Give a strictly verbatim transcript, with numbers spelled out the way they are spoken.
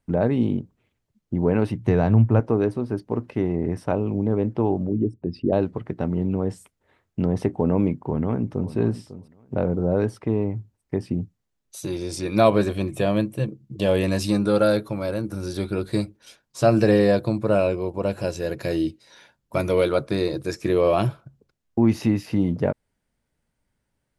y, y bueno, si te dan un plato de esos es porque es algún evento muy especial, porque también no es, no es económico, ¿no? Entonces, la verdad es que, que sí. Sí, sí, sí. No, pues definitivamente ya viene siendo hora de comer, entonces yo creo que saldré a comprar algo por acá cerca y cuando vuelva te, te escribo, ¿va? Uy, sí, sí, ya